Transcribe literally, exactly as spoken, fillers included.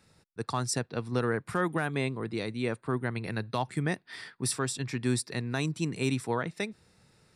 The concept of literate programming, or the idea of programming in a document, was first introduced in nineteen eighty-four, I think.